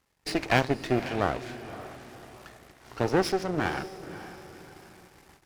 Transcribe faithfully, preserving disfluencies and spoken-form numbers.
basic attitude to life. Because this is a man